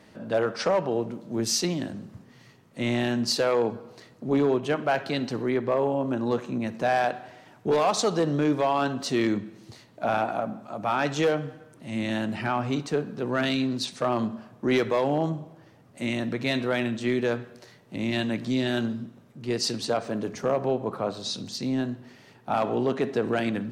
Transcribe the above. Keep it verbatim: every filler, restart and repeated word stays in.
that are troubled with sin. And so we will jump back into Rehoboam and looking at that. We'll also then move on to uh, Abijah and how he took the reins from Rehoboam and began to reign in Judah, and again gets himself into trouble because of some sin. Uh, we'll look at the reign of